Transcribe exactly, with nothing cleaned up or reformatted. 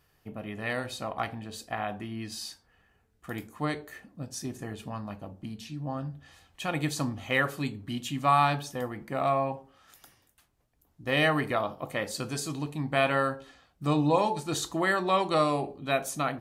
anybody there. So I can just add these pretty quick. Let's see if there's one like a beachy one. I'm trying to give some hair fleek beachy vibes. There we go. There we go. Okay, so this is looking better. The logo, the square logo, that's not